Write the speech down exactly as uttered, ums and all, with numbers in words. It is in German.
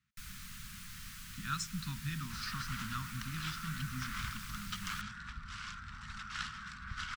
Die ersten Torpedos schossen genau in die Richtung, in die sie abgefeuert wurden.